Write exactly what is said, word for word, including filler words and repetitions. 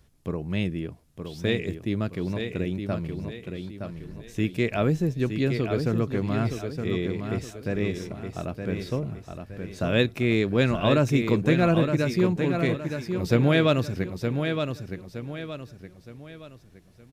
promedio, promedio se estima que unos treinta minutos. Así que a veces yo sí pienso que, que eso es lo que más, que eso es lo que más estresa a las personas. A las personas. Saber que, bueno, Saber ahora sí, contenga bueno, la respiración sí, porque la respiración, no se mueva, no se, no se mueva, no se, no se mueva, no se, no se mueva, no se, no se mueva.